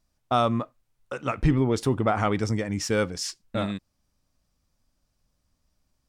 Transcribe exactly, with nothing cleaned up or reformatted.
Um, like people always talk about how he doesn't get any service. Uh, mm.